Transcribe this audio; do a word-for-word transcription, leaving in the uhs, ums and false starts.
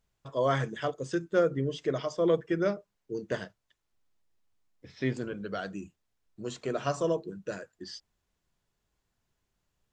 حلقة واحد لحلقة ستة دي مشكلة حصلت كده وانتهت. السيزون اللي بعديه مشكلة حصلت وانتهت.